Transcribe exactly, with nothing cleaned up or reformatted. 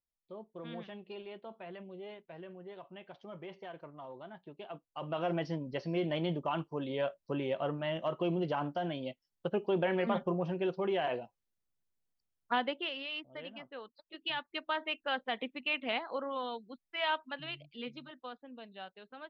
तो हम्म। प्रमोशन के लिए तो पहले मुझे पहले मुझे अपने कस्टमर बेस तैयार करना होगा ना, क्योंकि अब अब अगर मैं जैसे जैसे मेरी नई नई दुकान खोली है खोली है और मैं और कोई मुझे जानता नहीं है, तो फिर कोई ब्रांड मेरे पास हम्म। प्रमोशन के लिए थोड़ी आएगा। हाँ देखिए, ये इस समझ रहे तरीके ना? से होता है क्योंकि आपके पास एक सर्टिफिकेट है और अ, उससे आप मतलब एक हम्म, एलिजिबल पर्सन बन जाते हो, समझ